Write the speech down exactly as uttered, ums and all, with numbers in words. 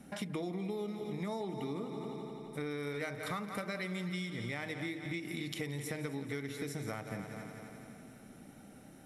Ki doğruluğun ne olduğu, e, yani Kant kadar emin değilim. Yani bir, bir ilkenin, sen de bu görüştesin zaten.